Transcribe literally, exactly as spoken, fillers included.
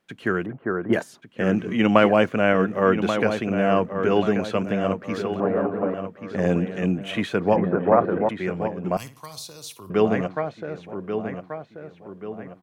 Security. Security. Yes. Security. And, you know, my yes. wife and I are, are you know, discussing now are building something on a piece of land. And, and she said, what was the process? She said, my process for building a process for building a process for building a